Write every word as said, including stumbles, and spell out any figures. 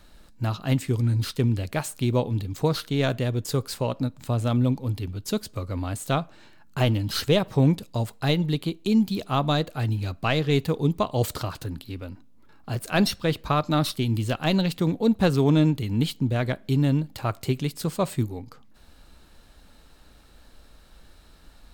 Nach einführenden Stimmen der Gastgeber um den Vorsteher der Bezirksverordnetenversammlung und den Bezirksbürgermeister einen Schwerpunkt auf Einblicke in die Arbeit einiger Beiräte und Beauftragten geben. Als Ansprechpartner stehen diese Einrichtungen und Personen den LichtenbergerInnen tagtäglich zur Verfügung.